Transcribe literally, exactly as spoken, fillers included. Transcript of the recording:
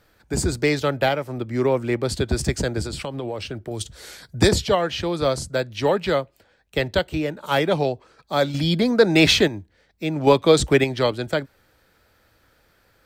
This is based on data from the Bureau of Labor Statistics, and this is from the Washington Post. This chart shows us that Georgia, Kentucky, and Idaho are leading the nation in workers quitting jobs. In fact,